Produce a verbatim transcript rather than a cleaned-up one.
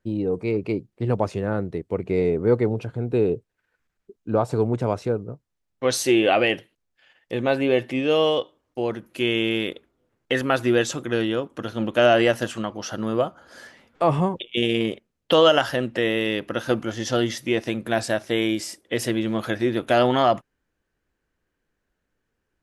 Y o qué, qué, qué es lo apasionante, porque veo que mucha gente lo hace con mucha pasión, ¿no? Pues sí, a ver, es más divertido porque es más diverso, creo yo. Por ejemplo, cada día haces una cosa nueva. Ajá. Eh, toda la gente, por ejemplo, si sois diez en clase, hacéis ese mismo ejercicio. Cada uno